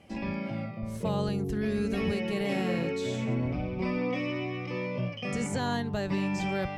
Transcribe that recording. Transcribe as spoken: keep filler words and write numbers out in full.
Falling Through the Wicked Edge. Designed by Vince Rip